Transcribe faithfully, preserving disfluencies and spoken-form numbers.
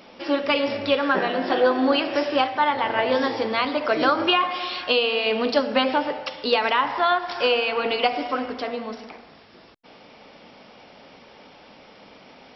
Zulka, yo quiero mandarle un saludo muy especial para la Radio Nacional de Colombia. Eh, muchos besos y abrazos. Eh, bueno, y gracias por escuchar mi música.